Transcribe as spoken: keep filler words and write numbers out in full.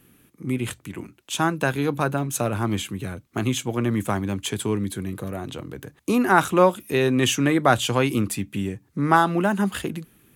میریخت بیرون. چند دقیقه بعدم سر همش میگرد. من هیچ موقع نمیفهمیدم چطور میتونه این کارو انجام بده. این اخلاق نشونه بچه‌های این تیپیه. معمولا هم خیلی